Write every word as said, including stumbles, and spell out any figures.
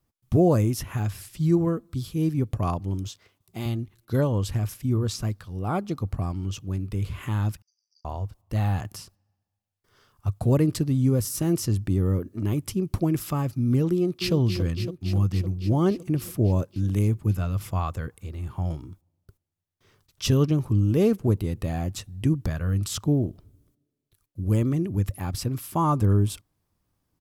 boys have fewer behavior problems and girls have fewer psychological problems when they have involved dads. According to the U S Census Bureau, nineteen point five million children, more than one in four, live without a father in a home. Children who live with their dads do better in school. Women with absent fathers